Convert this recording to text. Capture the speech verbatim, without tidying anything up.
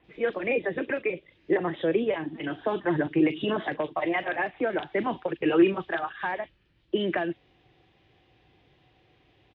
sido con ella. Yo creo que la mayoría de nosotros, los que elegimos acompañar a Horacio, lo hacemos porque lo vimos trabajar incansablemente